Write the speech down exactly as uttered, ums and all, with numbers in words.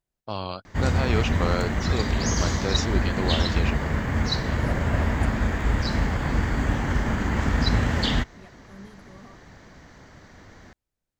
啊，那它有什么特别的吗？你在四五天都玩了些什么？养的那个